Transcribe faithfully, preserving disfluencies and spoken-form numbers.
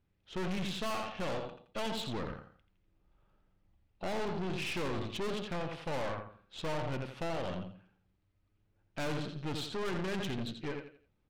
So he sought help elsewhere. All of this shows just how far Saul had fallen. As the story mentions, it